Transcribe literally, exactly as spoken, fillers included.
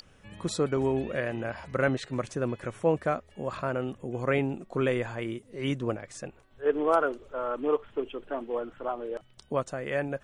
kusoo dhawow barnaamijka martida mikrofoonka waxaanan ugu horeyn ku leeyahay ciid wanaagsan. ciid mubaarak meel kastoo joogtaanba waan salaamaya. waa tahay